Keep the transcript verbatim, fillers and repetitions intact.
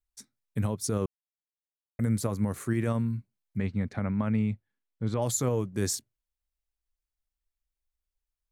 in hopes of finding themselves more freedom, making a ton of money. There's also this